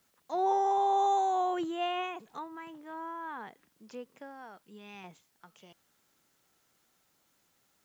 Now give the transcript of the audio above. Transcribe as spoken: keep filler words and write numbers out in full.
Oh yes! Oh my god! Jacob. Yes. Okay.